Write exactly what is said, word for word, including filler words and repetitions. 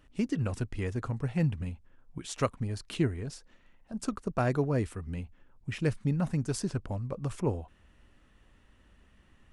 He did not appear to comprehend me, which struck me as curious, and took the bag away from me, which left me nothing to sit upon but the floor.